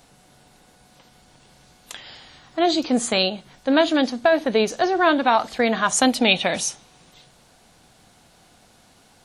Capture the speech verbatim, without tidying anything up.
And as you can see, the measurement of both of these is around about three and a half centimetres.